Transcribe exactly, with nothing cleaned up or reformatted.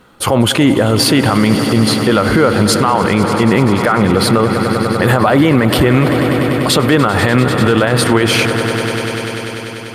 Jeg tror måske, jeg havde set ham en, en, eller hørt hans navn en, en enkelt gang eller sådan noget. Men han var ikke en, man kendte. Og så vinder han The Last Wish.